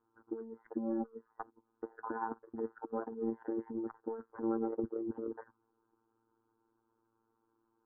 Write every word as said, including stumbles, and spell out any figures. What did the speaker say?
When the scale is described, the school administration was forced to limit admissions.